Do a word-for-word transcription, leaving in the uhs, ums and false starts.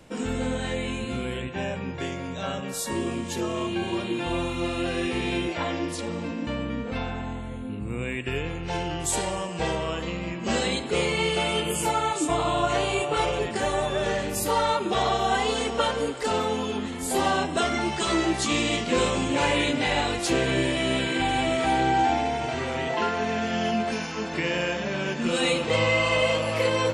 người, người đem bình an xuống cho muôn loài, an cho muôn loài. Người đến xóa mọi bất công, xóa mọi bất công, xóa mọi bất công, xóa bất công chỉ đường ngay nẻo trên. Người đến cứu kẻ